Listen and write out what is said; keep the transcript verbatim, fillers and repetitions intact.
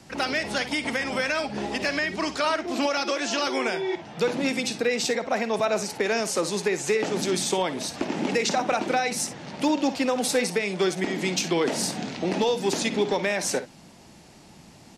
Apartamentos aqui que vem no verão e também pro claro pros moradores de Laguna. dois mil e vinte e três chega para renovar as esperanças, os desejos e os sonhos e deixar para trás tudo o que não nos fez bem em dois mil e vinte e dois. Um novo ciclo começa.